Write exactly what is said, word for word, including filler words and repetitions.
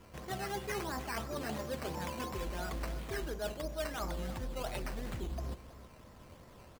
那这个绣华纱布呢，它是非常特别的，袖子的部分呢，我们是做 X 型。